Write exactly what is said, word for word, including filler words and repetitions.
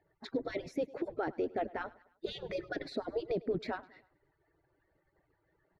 राजकुमारी से खूब बातें करता। एक दिन मनुस्वामी ने पूछा,